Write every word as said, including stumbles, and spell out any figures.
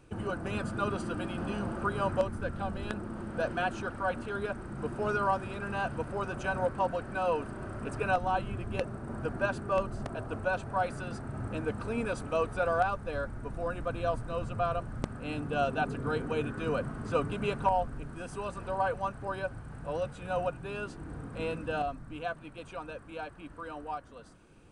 Give you advance notice of any new pre-owned boats that come in that match your criteria before they're on the internet, before the general public knows. It's going to allow you to get the best boats at the best prices and the cleanest boats that are out there before anybody else knows about them, and uh, that's a great way to do it. So give me a call if this wasn't the right one for you. I'll let you know what it is, and um, be happy to get you on that V I P pre-owned watch list.